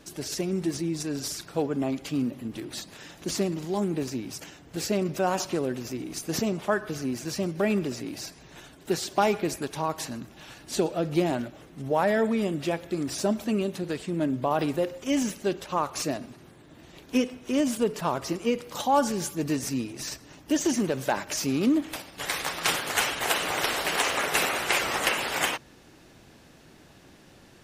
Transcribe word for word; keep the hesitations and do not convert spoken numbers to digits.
The same diseases COVID nineteen induced, the same lung disease, the same vascular disease, the same heart disease, the same brain disease. The spike is the toxin. So again, why are we injecting something into the human body that is the toxin? It is the toxin. It causes the disease. This isn't a vaccine.